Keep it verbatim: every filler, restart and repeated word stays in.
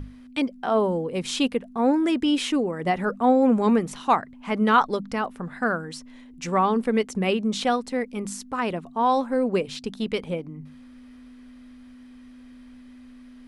And oh, if she could only be sure that her own woman's heart had not looked out from hers, drawn from its maiden shelter in spite of all her wish to keep it hidden.